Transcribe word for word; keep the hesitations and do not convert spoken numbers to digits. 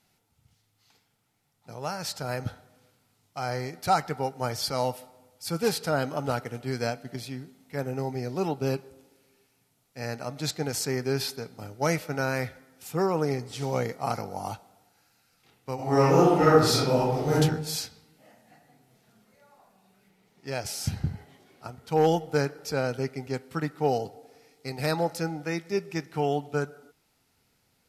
Now, last time I talked about myself, so this time I'm not going to do that because you kind of know me a little bit. And I'm just going to say this, that my wife and I thoroughly enjoy Ottawa, but we're a little nervous about the winters. Yes, I'm told that uh, they can get pretty cold. In Hamilton, they did get cold, but